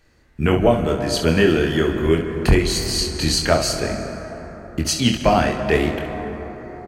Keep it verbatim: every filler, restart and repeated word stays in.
No wonder this vanilla yogurt tastes disgusting. It's eat-by date.